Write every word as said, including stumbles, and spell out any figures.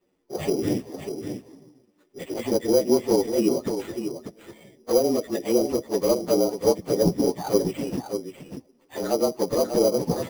لكن احنا دلوقتي مثلا لما نيجي نصلي اولا ما ايام تطلب ربنا وتوكل ربنا وتحاول فيه انا عايز اطلب ربنا بس